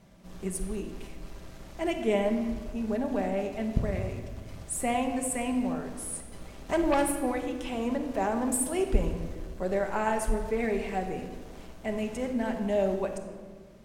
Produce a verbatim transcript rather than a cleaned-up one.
is weak. And again he went away and prayed, saying the same words. And once more he came and found them sleeping, for their eyes were very heavy, and they did not know what to do.